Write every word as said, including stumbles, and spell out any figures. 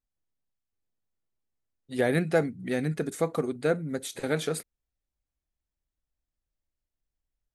يعني انت يعني انت بتفكر قدام ما تشتغلش اصلا؟